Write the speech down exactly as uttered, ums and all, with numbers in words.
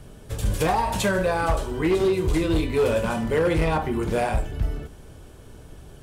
That turned out really, really good. I'm very happy with that.